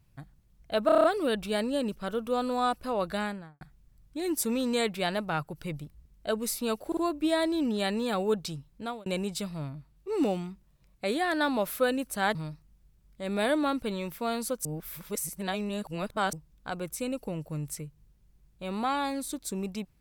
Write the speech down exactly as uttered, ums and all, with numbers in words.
Ɛbɛba no aduane a nipa dodoɔ no apɛ wɔ Ghana. Yɛntumi nyɛ aduane baako pɛ bi. Abusuakuo biara ne nnuane a wodi na wɔn ani gye ho. Mmom, ɛyɛ na mmɔfra ni taa ho. Mmarima mpanyinfoɔ nso te fufuo si na nwe konwa pa abetie ne konkonte. Mmaa nso tumi di